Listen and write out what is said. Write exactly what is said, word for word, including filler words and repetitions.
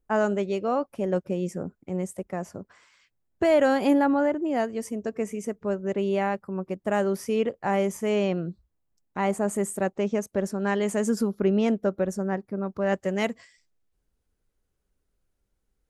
a donde llegó que lo que hizo en este caso. Pero en la modernidad yo siento que sí se podría como que traducir a ese, mm, a esas estrategias personales, a ese sufrimiento personal que uno pueda tener